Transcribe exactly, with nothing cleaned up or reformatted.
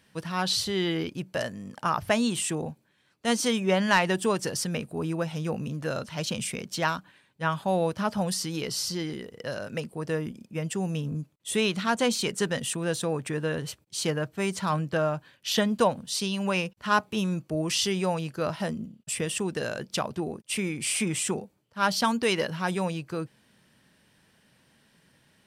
它是一本啊翻译书，但是原来的作者是美国一位很有名的苔藓学家，然后他同时也是呃美国的原住民，所以他在写这本书的时候，我觉得写得非常的生动，是因为他并不是用一个很学术的角度去叙述，他相对的他用一个